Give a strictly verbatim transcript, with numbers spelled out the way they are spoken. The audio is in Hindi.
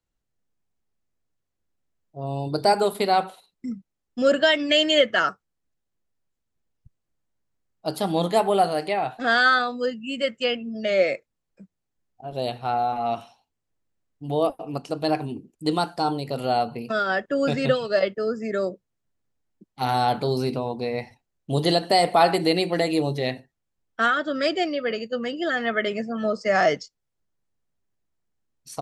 अ, बता दो फिर आप। मुर्गा अंडे ही नहीं देता। अच्छा, मुर्गा बोला था क्या? हाँ, मुर्गी देती है अंडे। अरे हाँ। वो मतलब मेरा दिमाग काम नहीं कर रहा अभी। हाँ, टू जीरो हो गए, टू जीरो। हाँ, टू जीरो हो गए। मुझे लगता है पार्टी देनी पड़ेगी मुझे। हाँ, तुम्हें ही देनी पड़ेगी, तुम्हें ही खिलाने पड़ेंगे समोसे आज।